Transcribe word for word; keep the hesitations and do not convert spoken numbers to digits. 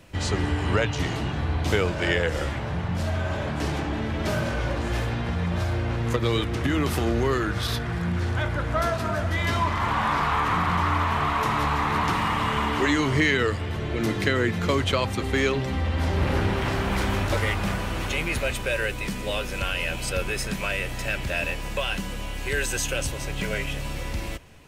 So Reggie filled the air. For those beautiful words. After further review. Were you here when we carried Coach off the field? Okay, Jamie's much better at these vlogs than I am, so this is my attempt at it. But here's the stressful situation.